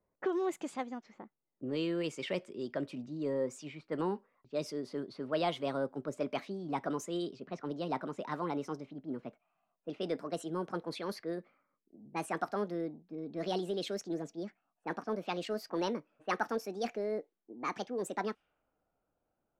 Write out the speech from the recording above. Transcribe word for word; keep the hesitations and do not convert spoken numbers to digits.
Comment est-ce que ça vient tout ça? Oui, oui, oui, c'est chouette et comme tu le dis, heu, si justement, je dirais ce ce ce voyage vers, heu, Compostelle-Perfy, il a commencé, j'ai presque envie de dire, il a commencé avant la naissance de Philippine, en fait. C'est le fait de progressivement prendre conscience que, bah, c'est important de de de réaliser les choses qui nous inspirent. C'est important de faire les choses qu'on aime. C'est important de se dire que, bah, après tout, on sait pas bien